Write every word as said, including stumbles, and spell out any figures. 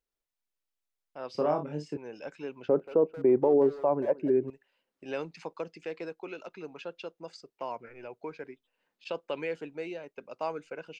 أنا بصراحة باحس إن الأكل المشطشط بيبوّظ طعم الأكل، لإن لو أنتِ فكّرتِ فيها كده كل الأكل المشطشط نفس الطعم، يعني لو كشري شطة مِيّة في المِيّة هتبقى طعم الفراخ